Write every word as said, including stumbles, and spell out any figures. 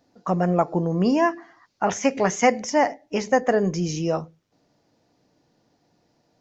Com en l'economia, el segle setze és de transició.